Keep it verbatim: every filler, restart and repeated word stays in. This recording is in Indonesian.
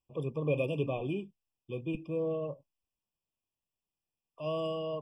Perbedaannya di Bali lebih ke uh,